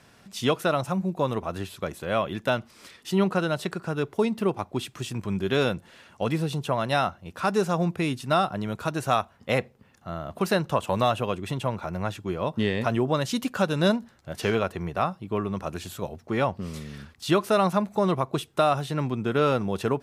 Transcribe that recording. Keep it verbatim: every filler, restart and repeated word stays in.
지역사랑 상품권으로 받으실 수가 있어요. 일단 신용카드나 체크카드 포인트로 받고 싶으신 분들은 어디서 신청하냐? 카드사 홈페이지나 아니면 카드사 앱 어, 콜센터 전화하셔가지고 신청 가능하시고요. 예. 단 요번에 시티카드는 제외가 됩니다. 이걸로는 받으실 수가 없고요. 음. 지역사랑 상품권을 받고 싶다 하시는 분들은 뭐 제로